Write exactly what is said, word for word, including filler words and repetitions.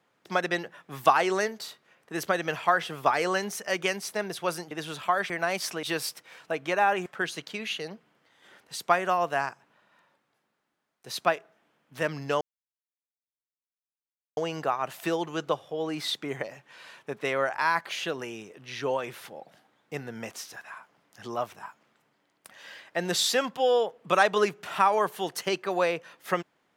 This might have been violent. This might have been harsh violence against them. This wasn't, this was harsh or nicely, just like get out of here, persecution. Despite all that, despite them knowing God, filled with the Holy Spirit, that they were actually joyful in the midst of that. I love that. And the simple, but I believe powerful takeaway from